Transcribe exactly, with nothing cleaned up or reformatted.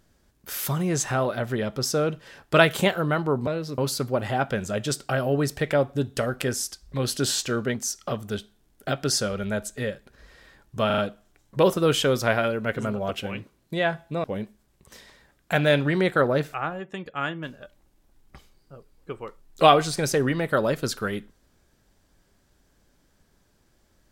funny as hell every episode, but I can't remember most of what happens. I just, I always pick out the darkest, most disturbing of the episode, and that's it. But both of those shows I highly recommend watching. Yeah, no point. And then Remake Our Life. I think I'm an... Oh, go for it. Oh, I was just going to say Remake Our Life is great.